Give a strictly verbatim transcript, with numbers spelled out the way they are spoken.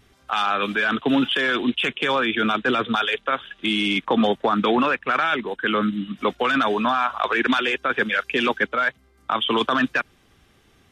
a donde dan como un, che, un chequeo adicional de las maletas, y como cuando uno declara algo, que lo, lo ponen a uno a abrir maletas y a mirar qué es lo que trae, absolutamente